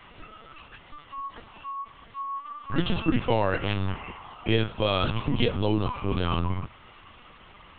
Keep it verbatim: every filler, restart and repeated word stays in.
reaches pretty far, and if uh, you can get low enough cooldown,